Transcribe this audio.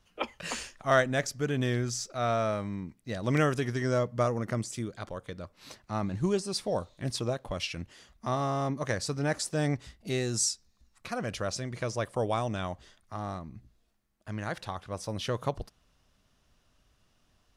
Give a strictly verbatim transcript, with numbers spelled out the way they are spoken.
All right, next bit of news. Um, yeah, let me know what you think about it when it comes to Apple Arcade, though. Um, and who is this for? Answer that question. Um, okay, so the next thing is kind of interesting because, like, for a while now, um, I mean, I've talked about this on the show a couple times.